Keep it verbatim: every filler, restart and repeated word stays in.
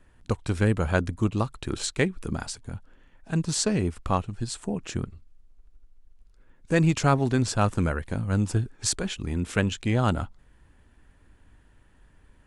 Doctor Weber had the good luck to escape the massacre and to save part of his fortune. Then he traveled in South America, and especially in French Guiana.